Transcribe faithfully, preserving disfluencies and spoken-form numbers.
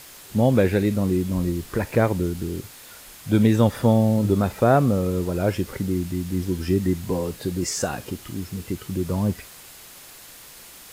Bon, ben, j'allais dans les, dans les placards de, de, de mes enfants, de ma femme, euh, voilà, j'ai pris des, des, des objets, des bottes, des sacs et tout, je mettais tout dedans, et puis